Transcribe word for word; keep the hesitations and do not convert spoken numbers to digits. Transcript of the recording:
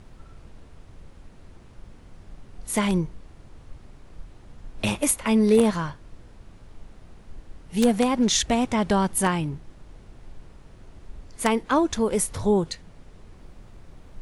Sein. Er ist ein Lehrer. Wir werden später dort sein. Sein Auto ist rot.